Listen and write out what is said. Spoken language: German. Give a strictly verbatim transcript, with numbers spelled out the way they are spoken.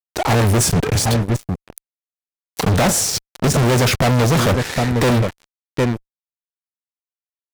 allwissend ist. Und das ist eine sehr, sehr spannende Sache. Denn